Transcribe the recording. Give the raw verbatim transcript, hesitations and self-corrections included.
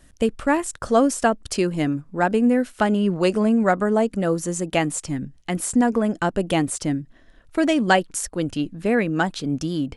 They pressed close up to him, rubbing their funny, wiggling rubber-like noses against him and snuggling up against him, for they liked Squinty very much indeed.